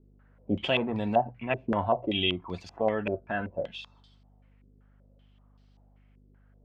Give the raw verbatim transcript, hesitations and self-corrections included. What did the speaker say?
He played in the Na- National Hockey League with the Florida Panthers.